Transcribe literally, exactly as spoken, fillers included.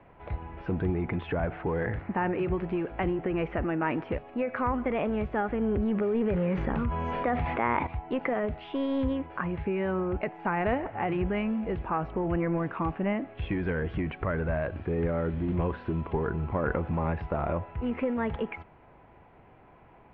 Something that you can strive for. That I'm able to do anything I set my mind to. You're confident in yourself and you believe in yourself. Stuff that you could achieve. I feel excited. Anything is possible when you're more confident. Shoes are a huge part of that. They are the most important part of my style. You can like express